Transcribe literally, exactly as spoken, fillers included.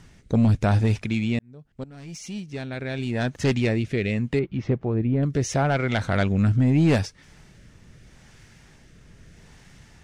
como estás describiendo, bueno, ahí sí ya la realidad sería diferente y se podría empezar a relajar algunas medidas.